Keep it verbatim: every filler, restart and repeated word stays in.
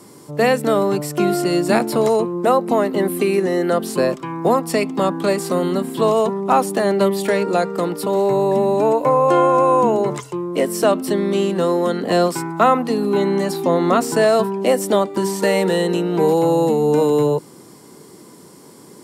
There's no excuses at all, no point in feeling upset. Won't take my place on the floor, I'll stand up straight like I'm tall. It's up to me, no one else, I'm doing this for myself. It's not the same anymore.